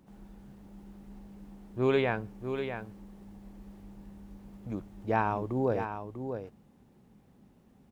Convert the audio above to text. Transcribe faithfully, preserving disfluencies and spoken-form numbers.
รู้หรือยังรู้หรือยังหยุดยาวด้วยยาวด้วย